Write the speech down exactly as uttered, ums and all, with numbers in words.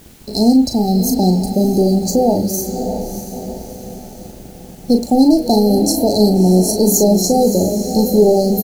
and time spent when doing chores. The point of balance for animals is their shoulder if you are in